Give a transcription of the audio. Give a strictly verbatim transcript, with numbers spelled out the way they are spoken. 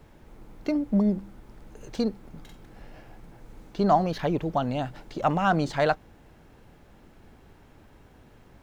ที่มึงที่ที่น้องมีใช้อยู่ทุกวันนี้ที่อาม่ามีใช้รัก